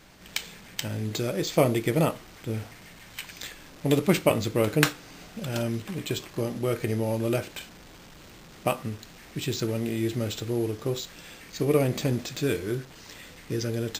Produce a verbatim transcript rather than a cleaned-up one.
and uh, it's finally given up. The, one of the push buttons are broken. Um, it just won't work anymore on the left button, which is the one you use most of all, of course. So what I intend to do is I'm going to